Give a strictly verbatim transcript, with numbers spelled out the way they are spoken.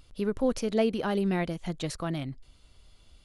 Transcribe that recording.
He reported Lady Eileen Meredith had just gone in.